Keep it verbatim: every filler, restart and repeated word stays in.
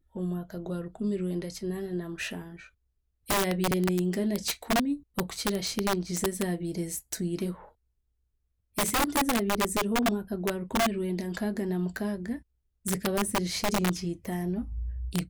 omu mwaka gwa rukumi rwenda kinaana na mushanju eyaabiire neeyingana kikumi okukira shiringi ze ezaabiire zitwireho. Esente ezaabiire ziriho omu mwaka gwa rukumi rwenda nkaaga na mukaaga zikaba ziri shiringi itaano, ikumi